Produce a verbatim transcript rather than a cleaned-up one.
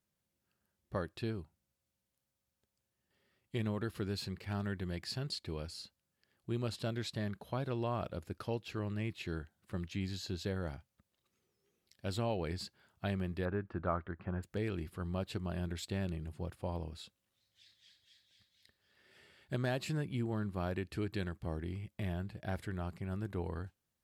Part two. In order for this encounter to make sense to us, we must understand quite a lot of the cultural nature from Jesus' era. As always, I am indebted to Doctor Kenneth Bailey for much of my understanding of what follows. Imagine that you were invited to a dinner party and, after knocking on the door,